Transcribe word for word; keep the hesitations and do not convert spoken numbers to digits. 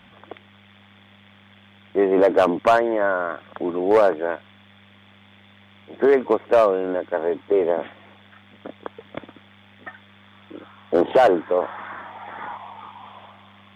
desde la campaña uruguaya. Estoy al costado de una carretera en Salto,